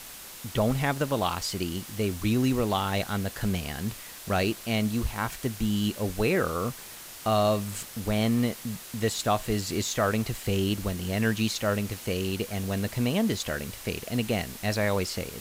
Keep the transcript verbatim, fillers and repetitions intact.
don't have the velocity. They really rely on the command, right? And you have to be aware of when the stuff is, is starting to fade, when the energy is starting to fade, and when the command is starting to fade. And again, as I always say,